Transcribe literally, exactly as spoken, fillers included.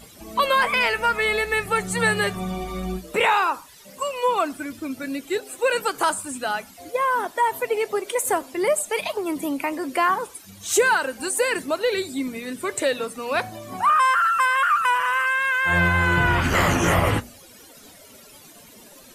Og nå er hele familien min forsvunnet. Bra! God morgen, fru Pumpernickel. For en fantastisk dag. Ja, det er fordi vi bor i Klesopolis, for ingenting kan gå galt. Kjære, det ser ut som at lille Jimmy vil fortelle oss noe.